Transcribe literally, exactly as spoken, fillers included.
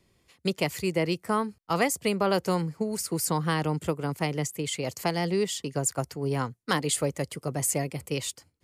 Mike Friderika, a Veszprém Balaton húsz huszonhárom programfejlesztésért felelős igazgatója. Már is folytatjuk a beszélgetést.